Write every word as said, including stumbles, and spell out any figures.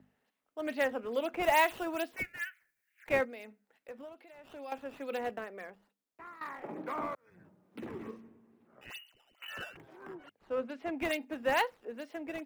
Let me tell you something. Little kid Ashley would have seen this. Scared me. If little kid Ashley watched this, she would have had nightmares. So is this him getting possessed? Is this him getting